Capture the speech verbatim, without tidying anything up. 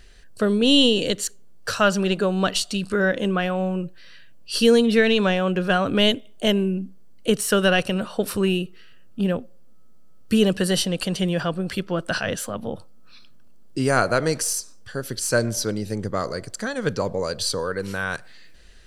For me, it's caused me to go much deeper in my own healing journey, my own development. And it's so that I can hopefully, you know, be in a position to continue helping people at the highest level. Yeah, that makes perfect sense when you think about, like, it's kind of a double-edged sword in that